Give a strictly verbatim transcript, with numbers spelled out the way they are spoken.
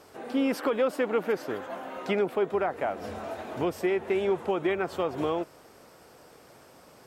Que escolheu ser professor, que não foi por acaso. Você tem o poder nas suas mãos.